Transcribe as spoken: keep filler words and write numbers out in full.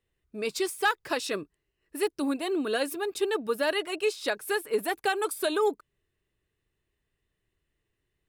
مےٚ چھ سخ خشم ز تہنٛدین ملٲزمن چھنہٕ بزرگ أکس شخصس عزت کرنک سلوک۔